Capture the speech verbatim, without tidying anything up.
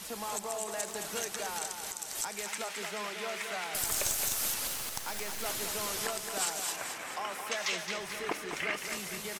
To my role as the good guy, I guess luck is on your side. I guess luck is on your side. All sevens, no sixes, less easy. Get